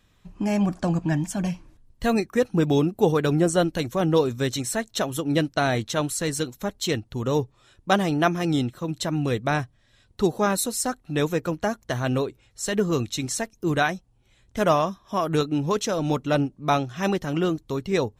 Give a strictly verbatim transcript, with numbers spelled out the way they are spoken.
Nghe một tổng hợp ngắn sau đây. Theo nghị quyết mười bốn của Hội đồng Nhân dân thành phố Hà Nội về chính sách trọng dụng nhân tài trong xây dựng phát triển thủ đô, ban hành năm hai nghìn không trăm mười ba, thủ khoa xuất sắc nếu về công tác tại Hà Nội sẽ được hưởng chính sách ưu đãi. Theo đó, họ được hỗ trợ một lần bằng hai mươi tháng lương tối thiểu